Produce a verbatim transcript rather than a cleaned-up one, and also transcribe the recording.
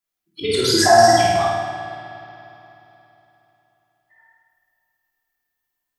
也就是三十句话。